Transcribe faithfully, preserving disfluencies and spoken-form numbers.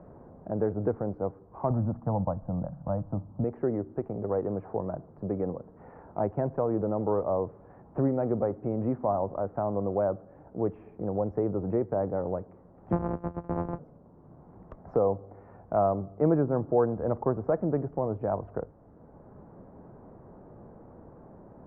And there's a difference of hundreds of kilobytes in there, right? So make sure you're picking the right image format to begin with. I can't tell you the number of three megabyte P N G files I've found on the web, which, you know, when saved as a JPEG are like. So um, images are important, and of course the second biggest one is JavaScript.